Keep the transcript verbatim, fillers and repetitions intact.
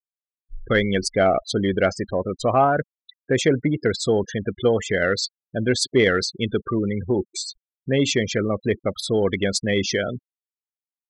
På engelska så lyder det citatet så här: They shall beat their swords into plowshares and their spears into pruning hooks. Nation shall not lift up sword against nation.